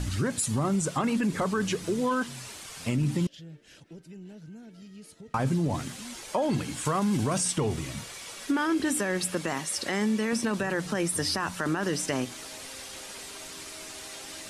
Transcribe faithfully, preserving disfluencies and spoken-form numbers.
drips, runs, uneven coverage, or anything. five in one. Only from Rust-Oleum. Mom deserves the best, and there's no better place to shop for Mother's Day